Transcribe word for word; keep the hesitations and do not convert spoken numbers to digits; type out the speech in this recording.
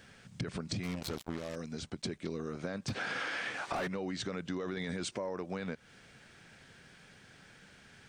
different teams as we are in this particular event. I know he's going to do everything in his power to win it.